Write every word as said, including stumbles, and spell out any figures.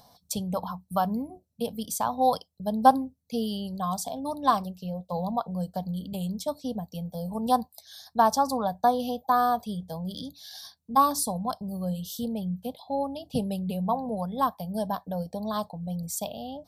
trình độ học vấn, địa vị xã hội, vân vân, thì nó sẽ luôn là những cái yếu tố mà mọi người cần nghĩ đến trước khi mà tiến tới hôn nhân. Và cho dù là Tây hay ta thì tớ nghĩ đa số mọi người khi mình kết hôn ấy, thì mình đều mong muốn là cái người bạn đời tương lai của mình sẽ